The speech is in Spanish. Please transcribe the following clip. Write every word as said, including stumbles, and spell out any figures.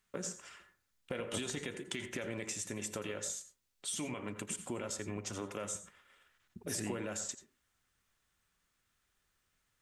¿Ves? Pero pues yo sé que, que también existen historias sumamente oscuras en muchas otras Sí, escuelas.